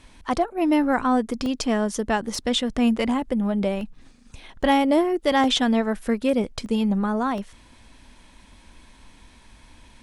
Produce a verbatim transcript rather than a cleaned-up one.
I don't remember all of the details about the special thing that happened one day, but I know that I shall never forget it to the end of my life.